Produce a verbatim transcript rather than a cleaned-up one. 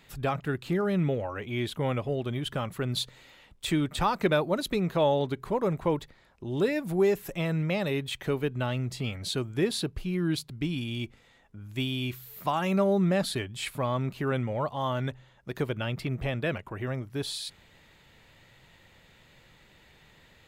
Doctor Kieran Moore is going to hold a news conference to talk about what is being called, quote-unquote, live with and manage COVID nineteen. So this appears to be the final message from Kieran Moore on the COVID nineteen pandemic. We're hearing that this